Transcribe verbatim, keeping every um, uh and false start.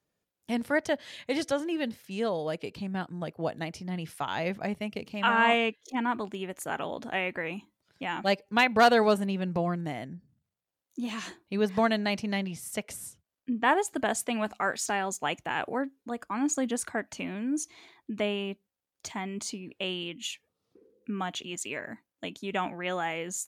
And for it to, it just doesn't even feel like it came out in like what, nineteen ninety-five, I think it came out. I cannot believe it's that old. I agree. Yeah. Like my brother wasn't even born then. Yeah. He was born in nineteen ninety-six. That is the best thing with art styles like that, or like honestly just cartoons. They tend to age much easier. Like you don't realize